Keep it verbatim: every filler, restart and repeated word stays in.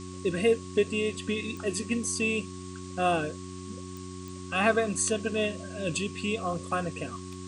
It hit fifty H P. As you can see, uh, I have an insipid uh, G P on client account.